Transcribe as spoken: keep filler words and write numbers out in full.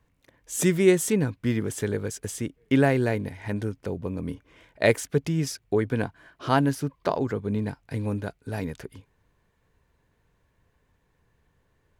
C B S E ꯅ ꯄꯤꯔꯤꯕ syllabus ꯑꯁꯤ ꯏꯂꯥꯏ ꯂꯥꯏꯅ ꯍꯦꯟꯗꯜ ꯇꯧꯕ ꯉꯝꯃꯤ꯫ ꯑꯦꯛꯁꯄꯔꯇꯤꯁ ꯑꯣꯏꯕꯅ ꯍꯥꯟꯅꯁꯨ ꯇꯥꯛꯎꯔꯕꯅꯤꯅ ꯑꯩꯉꯣꯟꯗ ꯂꯥꯏꯅ ꯊꯣꯛꯏ꯫